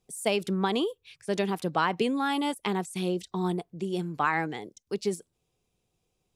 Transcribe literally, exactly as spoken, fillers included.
saved money because I don't have to buy bin liners, and I've saved on the environment, which is